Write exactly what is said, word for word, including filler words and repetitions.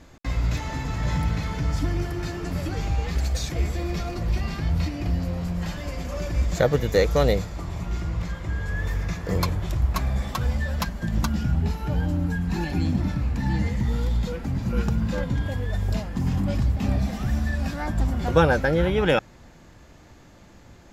Siapa tuh Eko nih? Hmm. Abang nak tanya lagi boleh?